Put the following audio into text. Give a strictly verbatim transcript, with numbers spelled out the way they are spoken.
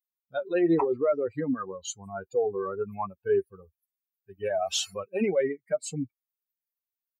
That lady was rather humorless when I told her I didn't want to pay for the, the gas. But anyway, got some